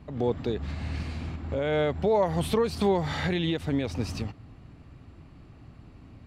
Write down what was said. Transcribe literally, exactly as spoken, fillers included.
Работы по устройству рельефа местности.